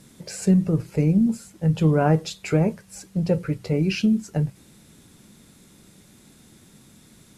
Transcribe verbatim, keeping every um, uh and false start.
simple things and to write tracts, interpretations and